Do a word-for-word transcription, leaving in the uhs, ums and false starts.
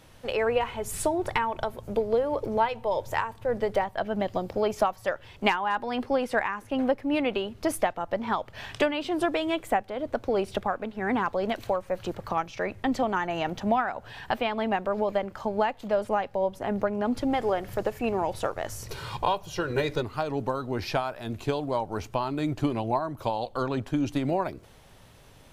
An area has sold out of blue light bulbs after the death of a Midland police officer. Now Abilene police are asking the community to step up and help. Donations are being accepted at the police department here in Abilene at four fifty Pecan Street until nine A M tomorrow. A family member will then collect those light bulbs and bring them to Midland for the funeral service. Officer Nathan Heidelberg was shot and killed while responding to an alarm call early Tuesday morning.